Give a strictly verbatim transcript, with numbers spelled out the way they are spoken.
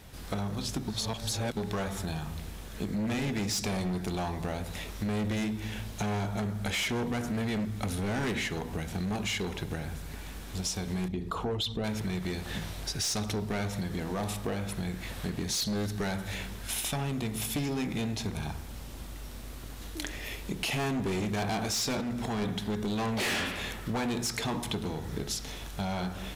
Uh, what's the soft breath now? It may be staying with the long breath, maybe uh, a, a short breath, maybe a, a very short breath, a much shorter breath. As I said, maybe a coarse breath, maybe a, a subtle breath, maybe a rough breath, maybe, maybe a smooth breath. Finding, feeling into that. It can be that at a certain point with the long breath, when it's comfortable, it's uh,